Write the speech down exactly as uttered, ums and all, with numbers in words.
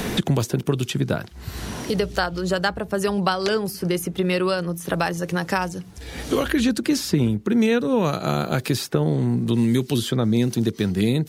e com bastante produtividade. E, deputado, já dá para fazer um balanço desse primeiro ano dos trabalhos aqui na casa? Eu acredito que sim. Primeiro, a, a questão do meu posicionamento independente.